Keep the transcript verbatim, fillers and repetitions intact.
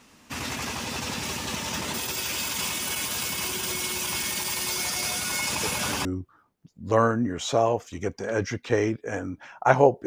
You learn yourself, you get to educate, and I hope